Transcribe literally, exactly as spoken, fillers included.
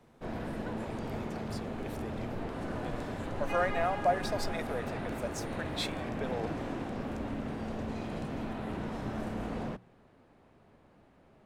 So if they do. Or for right now, buy yourself some Aetheryte tickets. That's pretty cheap. It'll